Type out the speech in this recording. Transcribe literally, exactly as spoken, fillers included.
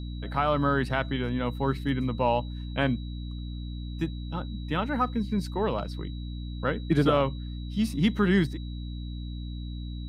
Kyler Murray's happy to, you know, force feed him the ball. And did uh, DeAndre Hopkins didn't score last week, right? He did so not. he's he produced